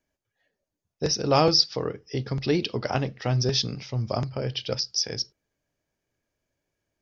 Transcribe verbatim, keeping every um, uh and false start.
This allows for a complete organic transition from vampire to justice.